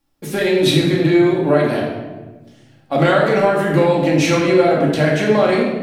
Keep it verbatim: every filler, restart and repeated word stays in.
Things you can do right now. American Hartford Gold can show you how to protect your money